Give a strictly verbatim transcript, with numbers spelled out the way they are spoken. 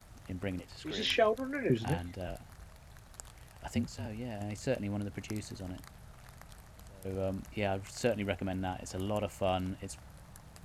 in bringing it to screen. Is it Sheldon, isn't it? And uh, I think so. Yeah, he's certainly one of the producers on it. So um, yeah, I'd certainly recommend that. It's a lot of fun. It's